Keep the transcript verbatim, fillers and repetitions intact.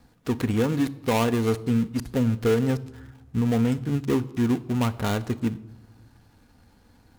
Estou criando histórias assim espontâneas no momento em que eu tiro uma carta que